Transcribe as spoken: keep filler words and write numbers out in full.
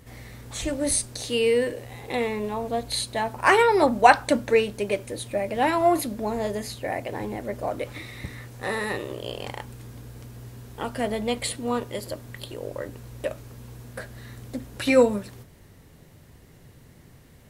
she was cute and all that stuff. I don't know what to breed to get this dragon. I always wanted this dragon. I never got it. And yeah. Okay, the next one is the pure duck. The pure